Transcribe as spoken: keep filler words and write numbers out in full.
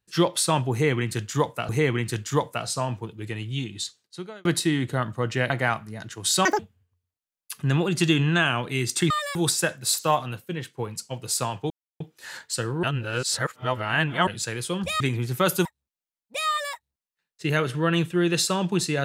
drop sample here, we need to drop that here, we need to drop that sample that we're going to use. So we'll go over to current project, drag out the actual sample. And then what we need to do now is to set the start and the finish points of the sample. So run the, and say this one. We need to first of all see how it's running through this sample. See how